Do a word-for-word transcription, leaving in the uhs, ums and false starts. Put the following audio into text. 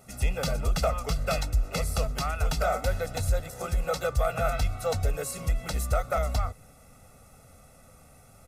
Between and I know that, go down. What's up, baby, go down. Where they say the calling no get banana. Deep top, then they see make me the stagger.